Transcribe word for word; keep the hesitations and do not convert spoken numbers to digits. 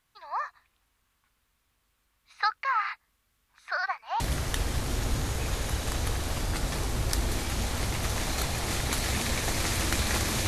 の？そっか、そうだね。